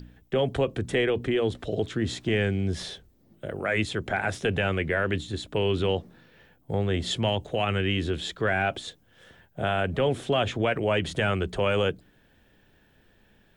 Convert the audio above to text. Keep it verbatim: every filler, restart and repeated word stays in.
Don't put potato peels, poultry skins, uh, rice or pasta down the garbage disposal. Only small quantities of scraps. Uh, don't flush wet wipes down the toilet.